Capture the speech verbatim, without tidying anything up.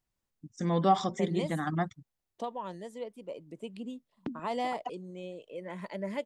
بس موضوع خطير جدا فالناس عامة. طبعا الناس دلوقتي بقت بتجري على ان انا انا